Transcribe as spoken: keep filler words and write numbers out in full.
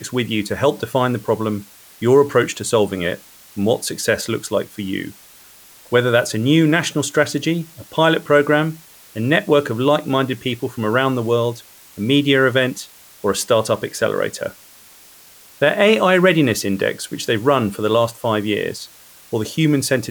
with you to help define the problem, your approach to solving it, and what success looks like for you. Whether that's a new national strategy, a pilot program, a network of like-minded people from around the world, a media event, or a startup accelerator. Their A I Readiness Index, which they've run for the last five years, or the Human-Centered